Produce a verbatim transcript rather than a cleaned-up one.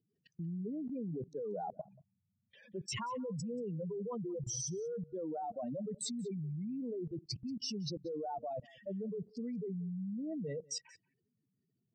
living with their rabbi. The Talmudim, number one, they observed their rabbi. Number two, they relay the teachings of their rabbi. And number three, they mimic